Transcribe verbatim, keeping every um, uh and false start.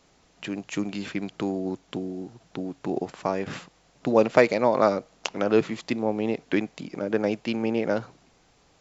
Jun Jun give him two two two two O five two one five cannot lah another fifteen more minute twenty another nineteen minute ah